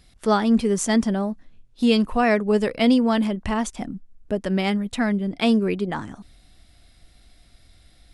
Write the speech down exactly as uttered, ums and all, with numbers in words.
Flying to the sentinel, he inquired whether anyone had passed him, but the man returned an angry denial.